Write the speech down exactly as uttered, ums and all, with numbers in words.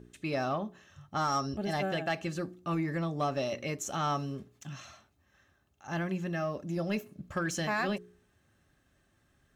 H B O. Um, and I that? feel like that gives her, oh, you're going to love it. It's, um, I don't even know. The only person, really,